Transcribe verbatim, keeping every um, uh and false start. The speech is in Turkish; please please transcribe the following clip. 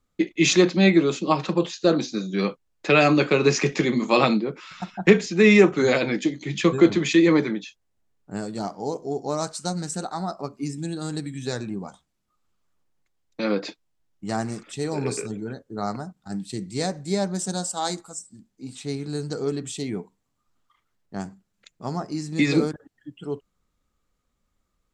İ- İşletmeye giriyorsun. Ahtapot ister misiniz diyor. Tereyağında karides getireyim mi falan diyor. Hepsi de iyi yapıyor yani. Çünkü çok Değil kötü mi? bir şey yemedim hiç. E, Ya o, o, o açıdan mesela, ama bak İzmir'in öyle bir güzelliği var. Evet. Yani şey olmasına Ee, göre rağmen, hani şey, diğer diğer mesela sahil kas- şehirlerinde öyle bir şey yok. Yani ama İzmir'de İzm- öyle bir kültür